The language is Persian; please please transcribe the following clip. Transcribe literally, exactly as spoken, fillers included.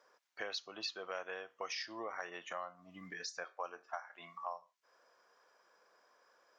پرسپولیس ببره با شور و هیجان میریم به استقبال تحریم‌ها.